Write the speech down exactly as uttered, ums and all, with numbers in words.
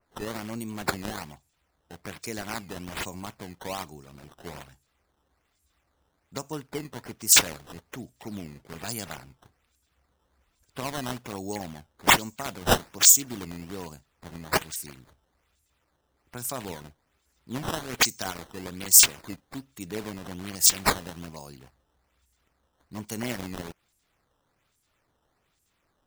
E ora non immaginiamo o perché la rabbia mi ha formato un coagulo nel cuore. Dopo il tempo che ti serve, tu comunque vai avanti. Trova un altro uomo che sia un padre se possibile migliore per i nostri figli. Per favore, non far recitare quelle messe a cui tutti devono venire senza averne voglia. Non tenere in